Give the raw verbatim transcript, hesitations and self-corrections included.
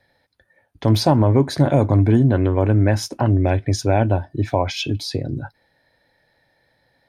De sammanvuxna ögonbrynen var det mest anmärkningsvärda i fars utseende.